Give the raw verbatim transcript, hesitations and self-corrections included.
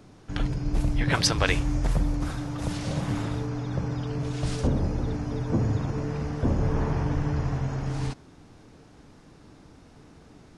Here comes somebody.